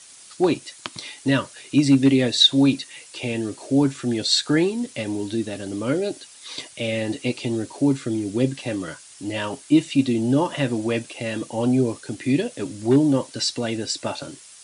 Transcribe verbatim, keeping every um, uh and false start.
Sweet. Now, EasyVideo Suite can record from your screen, and we'll do that in a moment, and it can record from your web camera. Now, if you do not have a webcam on your computer, it will not display this button.